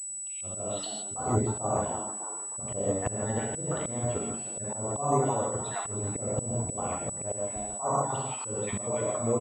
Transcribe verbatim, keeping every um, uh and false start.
Uh, series five. Okay, and then I get answers, and I log these answers, and you got things like, okay, our process is most